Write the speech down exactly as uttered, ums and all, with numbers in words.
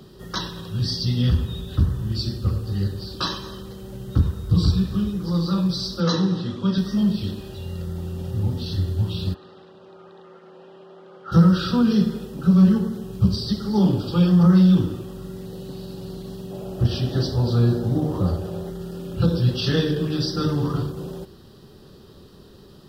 На стене висит портрет. По слепым глазам старухи ходят мухи. Мухи, мухи. Хорошо ли, говорю, под стеклом в твоем раю? По щеке сползает муха. Отвечает мне старуха.